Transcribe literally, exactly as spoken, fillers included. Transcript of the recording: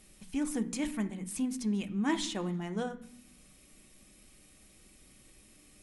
It feels so different that it seems to me it must show in my look.